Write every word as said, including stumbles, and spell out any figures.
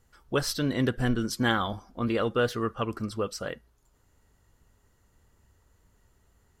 Western Independence Now on the Alberta Republicans website.